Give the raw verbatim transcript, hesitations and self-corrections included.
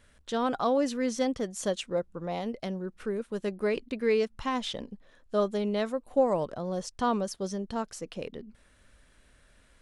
John always resented such reprimand and reproof with a great degree of passion, though they never quarreled unless Thomas was intoxicated.